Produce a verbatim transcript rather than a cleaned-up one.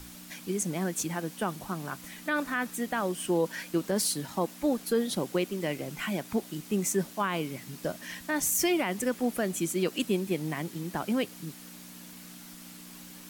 有些什么样的其他的状况啦，让他知道说有的时候不遵守规定的人他也不一定是坏人的。那虽然这个部分其实有一点点难引导，因为你